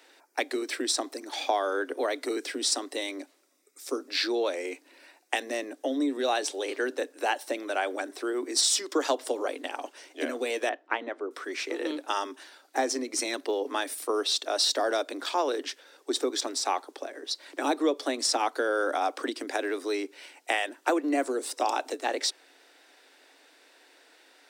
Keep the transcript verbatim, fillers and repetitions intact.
I go through something hard or I go through something for joy and then only realize later that that thing that I went through is super helpful right now yeah. in a way that I never appreciated. Mm-hmm. Um, as an example, my first uh, startup in college was focused on soccer players. Now, I grew up playing soccer uh, pretty competitively, and I would never have thought that that experience